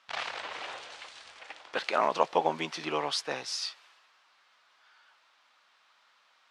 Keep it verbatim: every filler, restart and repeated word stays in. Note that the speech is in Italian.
perché erano troppo convinti di loro stessi.